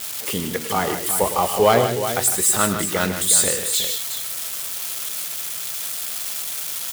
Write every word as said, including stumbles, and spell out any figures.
King the pipe for a while as the sun began to set.